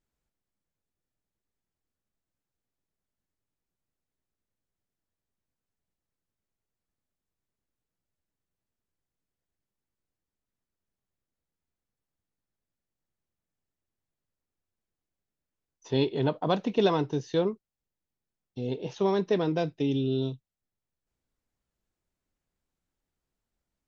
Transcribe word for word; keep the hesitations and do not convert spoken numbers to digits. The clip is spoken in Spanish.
Sí, eh, no, aparte que la mantención eh, es sumamente demandante. Y el-